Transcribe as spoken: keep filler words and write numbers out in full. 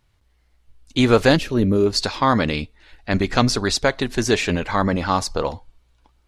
Eve eventually moves to Harmony and becomes a respected physician at Harmony Hospital.